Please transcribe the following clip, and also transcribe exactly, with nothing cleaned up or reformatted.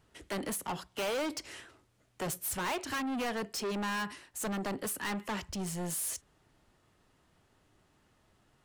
dann ist auch Geld das zweitrangigere Thema, sondern dann ist einfach dieses